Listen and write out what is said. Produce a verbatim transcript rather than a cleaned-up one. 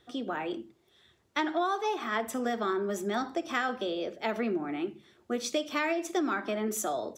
milky white, and all they had to live on was milk the cow gave every morning, which they carried to the market and sold.